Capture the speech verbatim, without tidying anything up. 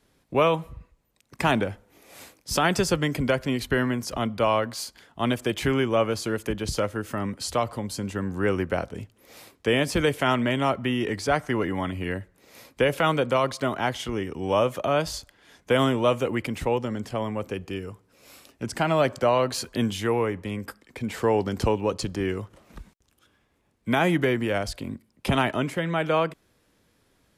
Well, kinda. Scientists have been conducting experiments on dogs on if they truly love us or if they just suffer from Stockholm Syndrome really badly. The answer they found may not be exactly what you want to hear. They have found that dogs don't actually love us. They only love that we control them and tell them what they do. It's kind of like dogs enjoy being c- controlled and told what to do. Now you may be asking, can I untrain my dog?